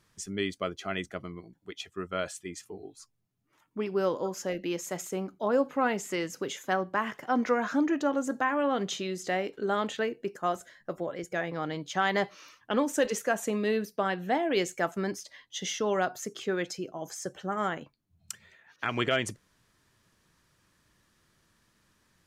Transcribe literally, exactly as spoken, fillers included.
some moves by the Chinese government which have reversed these falls. We will also be assessing oil prices, which fell back under one hundred dollars a barrel on Tuesday, largely because of what is going on in China, and also discussing moves by various governments to shore up security of supply. And we're going to